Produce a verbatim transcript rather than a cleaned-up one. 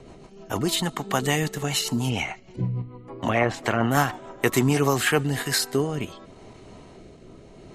обычно попадают во сне. Моя страна — это мир волшебных историй.